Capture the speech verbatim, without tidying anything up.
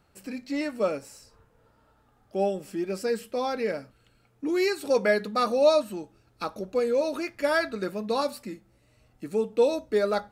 restritivas. Confira essa história. Luiz Roberto Barroso acompanhou Ricardo Lewandowski e votou pela